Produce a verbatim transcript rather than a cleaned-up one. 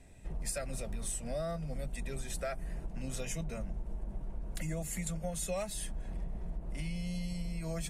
está nos abençoando, o momento de Deus está nos ajudando. E eu fiz um consórcio e hoje